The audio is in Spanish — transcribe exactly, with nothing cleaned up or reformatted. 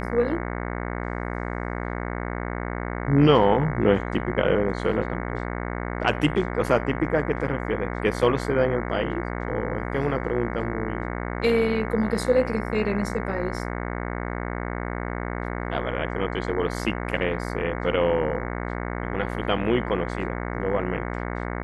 Azul. No, no es típica de Venezuela tampoco. Atípica, o sea, típica ¿a qué te refieres? ¿Que solo se da en el país? ¿O es que es una pregunta muy... Eh, como que suele crecer en ese país. La verdad es que no estoy seguro si crece, pero es una fruta muy conocida globalmente.